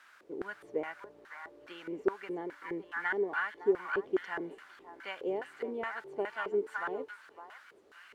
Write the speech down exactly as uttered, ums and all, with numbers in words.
Urzwerg, dem sogenannten Nanoacium equitans, der erst im Jahre zweitausendzwei